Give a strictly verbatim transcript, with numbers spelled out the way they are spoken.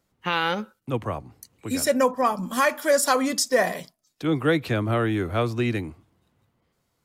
Huh? No problem. We he said it. No problem. Hi, Chris. How are you today? Doing great, Kim. How are you? How's leading?